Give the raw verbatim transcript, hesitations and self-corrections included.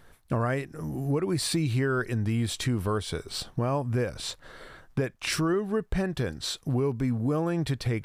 All right. What do we see here in these two verses? Well, this, that true repentance will be willing to take